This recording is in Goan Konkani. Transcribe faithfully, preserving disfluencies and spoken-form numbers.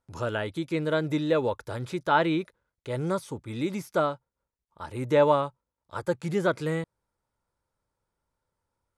भलायकी केंद्रान दिल्ल्या वखदांची तारीख केन्ना सोंपिल्ली दिसता. आरे देवा, आतां कितें जातलें?